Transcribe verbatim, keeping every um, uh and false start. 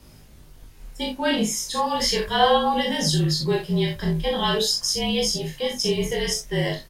Tikwal isett umulsi aqṛaṛ ula d azul seg wakken yeqqen kan ɣer usteqsi i as-yefka d tili tala s ddar.